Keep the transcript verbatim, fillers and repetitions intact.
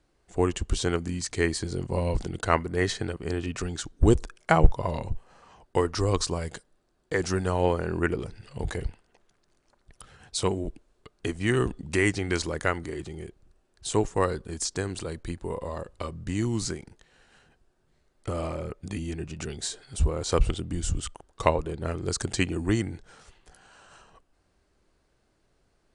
forty-two percent of these cases involved in a combination of energy drinks with alcohol or drugs like adrenal and Ritalin. Okay. So if you're gauging this like I'm gauging it, so far it stems like people are abusing uh, the energy drinks. That's why substance abuse was called it. Now let's continue reading.